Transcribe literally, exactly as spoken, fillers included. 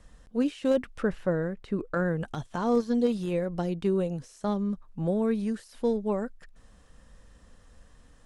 We should prefer to earn a thousand a year by doing some more useful work